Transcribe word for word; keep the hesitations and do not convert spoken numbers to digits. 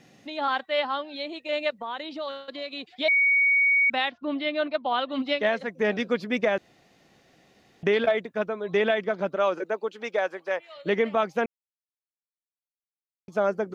नहीं हारते, हम यही कहेंगे बारिश हो जाएगी, ये बैट्स घूम जाएंगे, उनके बॉल घूम जाएंगे। कह सकते हैं जी, कुछ भी कह, डे लाइट खत्म, डे लाइट का खतरा हो सकता है, कुछ भी कह सकता है, लेकिन पाकिस्तान सांस तक